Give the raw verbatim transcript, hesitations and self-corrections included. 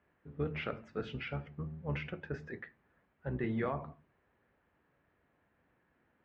Wirtschaftswissenschaften und Statistik an der York